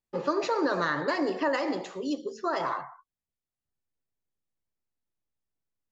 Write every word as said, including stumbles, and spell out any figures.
挺丰盛的嘛。那你看来你厨艺不错呀。